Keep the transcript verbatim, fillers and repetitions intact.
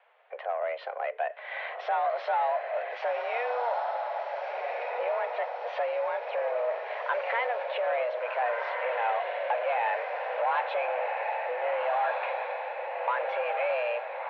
until recently. But so so so you you went to, so you went through. I'm kind of curious because, you know, again, watching New York on T V.